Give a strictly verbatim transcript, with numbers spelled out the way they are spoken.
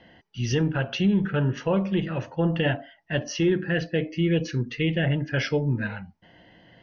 Die Sympathien können folglich aufgrund der Erzählperspektive zum Täter hin verschoben werden.